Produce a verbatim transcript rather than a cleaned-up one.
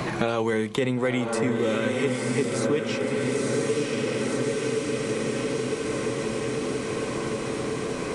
Uh, we're getting ready to uh, hit, hit the switch.